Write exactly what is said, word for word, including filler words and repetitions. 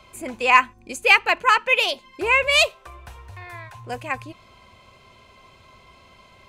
Cynthia, you stay off my property. You hear me? Look how cute.